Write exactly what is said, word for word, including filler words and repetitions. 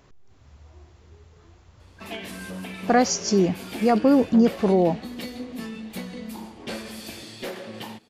Прости, я был не про.